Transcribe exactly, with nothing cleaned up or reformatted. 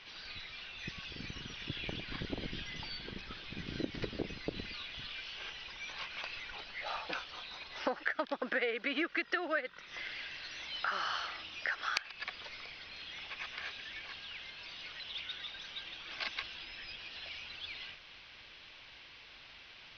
Oh, come on, baby. You could do it. Oh, come on.